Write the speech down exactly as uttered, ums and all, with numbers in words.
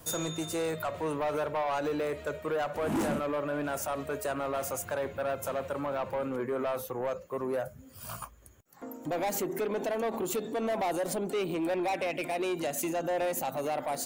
समितीचे कापूस बाजारभाव आलेले आहेत। तत्पूर्वी आपण चॅनलवर नवीन असाल तर चॅनलला सबस्क्राइब करा। चला तर मग आपण व्हिडिओला सुरुवात करूया। बघा शेतकरी मित्रांनो, कृषी उत्पन्न बाजार समिती हिंगणघाट या ठिकाणी जास्तीचा दर आहे सात हजार पाचशे